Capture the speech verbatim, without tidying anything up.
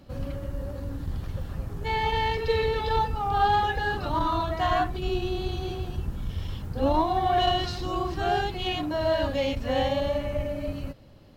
Mais tu donneras le grand abri dont le souvenir me réveille.